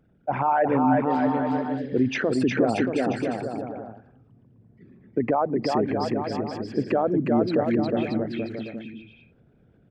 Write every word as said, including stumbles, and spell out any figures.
hide and but he trusted God. The God, the God, the God, the God, the God, the God,